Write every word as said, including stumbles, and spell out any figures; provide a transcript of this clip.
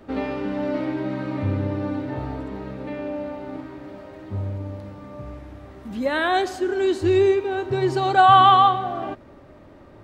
Viens sur le zume des orages.